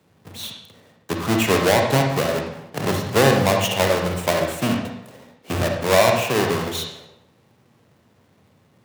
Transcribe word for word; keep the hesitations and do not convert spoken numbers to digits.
The creature walked upright and was then much taller than five feet. He had broad shoulders